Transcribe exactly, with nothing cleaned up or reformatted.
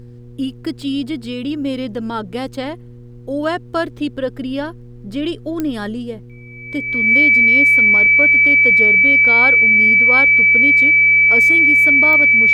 इक चीज जेह्ड़ी मेरे दमागै च ऐ ओह् ऐ भरथी प्रक्रिया जेह्ड़ी होने आह्‌ली ऐ, ते तुं'दे जनेहे समर्पत ते तजरबेकार उम्मीदवार तुप्पने च असें गी संभावत मुश्कल